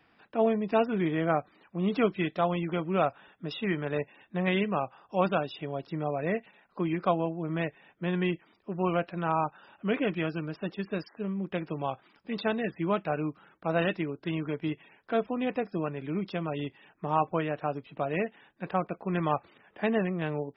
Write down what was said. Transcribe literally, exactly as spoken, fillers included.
တော်ဝင်မိသားစုတွေကဝန်ကြီးချုပ်ဖြစ်တာဝန်ယူခဲ့ဘူးလားမရှိပေမဲ့လည်းနိုင်ငံရေးမှာဩဇာရှင်ဝါကြီးများပါတယ်အခုရွေးကောက်ပွဲဝင်မဲ့မင်းသမီးဥပိုရတနာအမေရိကန်ပြည်ထောင်စု Massachusetts မှုတက္ကသိုလ်မှာသင်္ချာနဲ့ဇီဝဓာတုဘာသာရပ်တွေကိုသင်ယူခဲ့ပြီးကယ်လီဖိုးနီးယားတက္ကသိုလ်ကနေလူထုကျန်းမာရေးမဟာဘွဲ့ရထားသူဖြစ်ပါတယ်၂၀၀၁ခုနှစ်မှာထိုင်းနိုင်ငံကို